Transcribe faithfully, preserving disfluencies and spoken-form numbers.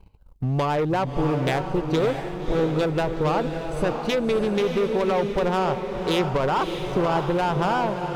Mylapore math च पोंगल दा स्वाद सच्चे मेरी मेदे कोला उप्पर हा। एह् बड़ा सोआदला हा।